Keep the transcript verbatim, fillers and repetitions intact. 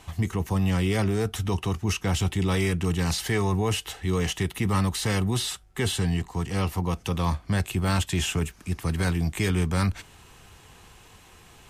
mikrofonjai előtt dr. Puskás Attila érgyógyász főorvost. Jó estét kívánok, szervusz! Köszönjük, hogy elfogadtad a meghívást, és hogy itt vagy velünk élőben.